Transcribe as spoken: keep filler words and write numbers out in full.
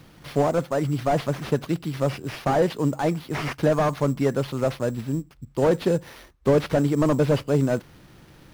fordert, weil ich nicht weiß, was ist jetzt richtig, was ist falsch, und eigentlich ist es clever von dir, dass du sagst, weil wir sind Deutsche, Deutsch kann ich immer noch besser sprechen als